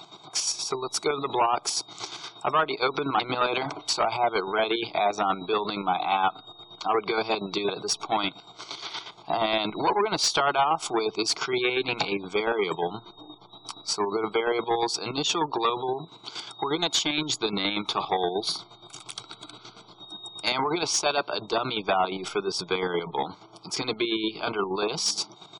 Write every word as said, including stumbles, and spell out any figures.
So let's go to the blocks. I've already opened my emulator, so I have it ready as I'm building my app. I would go ahead and do that at this point. And what we're going to start off with is creating a variable. So we'll go to variables, initial global. We're going to change the name to holes. And we're going to set up a dummy value for this variable. It's going to be under list.